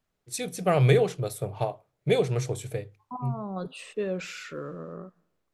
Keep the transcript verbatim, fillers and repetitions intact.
基基本上没有什么损耗，没有什么手续费。嗯，哦，确实，